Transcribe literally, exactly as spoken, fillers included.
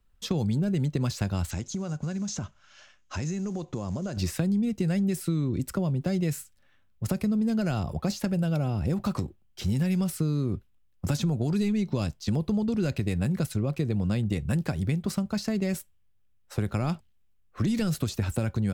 ショーをみんなで見てましたが、最近はなくなりました。配膳ロボットはまだ実際に見れてないんです。いつかは見たいです。お酒飲みながら、お菓子食べながら絵を描く。気になります。私もゴールデンウィークは地元戻るだけで何かするわけでもないんで、何かイベント参加したいです。それから、フリーランスとして働くには